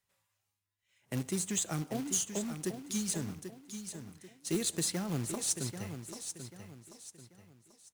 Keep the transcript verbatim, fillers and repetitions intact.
En het is dus aan ons dus om te kiezen. Zeer speciaal een vastentijd.